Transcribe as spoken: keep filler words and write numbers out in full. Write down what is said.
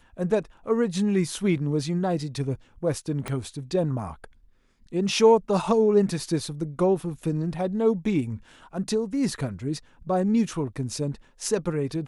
and that originally Sweden was united to the western coast of Denmark. In short, the whole interstice of the Gulf of Finland had no being until these countries, by mutual consent, separated